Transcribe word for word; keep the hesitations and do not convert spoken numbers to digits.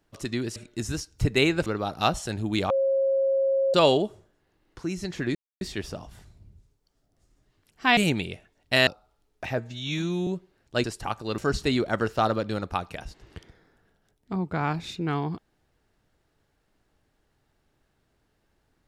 to do is, is this today the about us and who we are? So please introduce yourself. Hi, Amy. And have you, like, just talk a little, first day you ever thought about doing a podcast? Oh gosh, no.